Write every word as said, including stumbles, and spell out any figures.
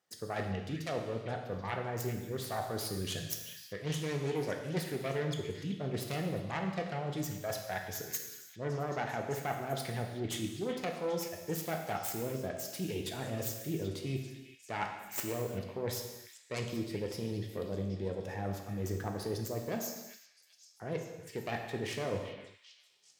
providing a detailed roadmap for modernizing your software solutions. Their engineering leaders are industry veterans with a deep understanding of modern technologies and best practices. Learn more about how BizBot Labs can help you achieve your tech goals at bizbot dot co. That's T H I S B O T dot C O. And of course, thank you to the team for letting me be able to have amazing conversations like this. All right, let's get back to the show.